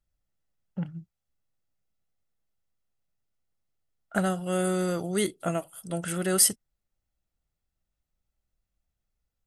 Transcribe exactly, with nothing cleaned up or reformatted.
Mhm. Alors, euh, oui, alors, donc je voulais aussi